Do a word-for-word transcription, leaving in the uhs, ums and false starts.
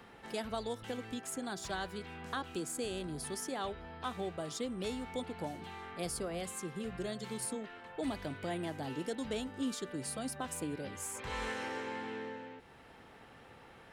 Quer valor pelo Pix na chave a p c n social arroba gmail ponto com. S O S Rio Grande do Sul, uma campanha da Liga do Bem e instituições parceiras.